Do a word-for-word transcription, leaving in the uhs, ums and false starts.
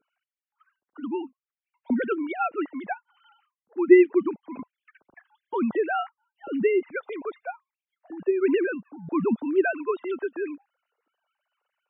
그리고 부가적 미학도 있습니다. 고대의 고속품 언제나 현대에 집약된 것이다. 고대 왜냐면 고속품이라는 것이 어쨌든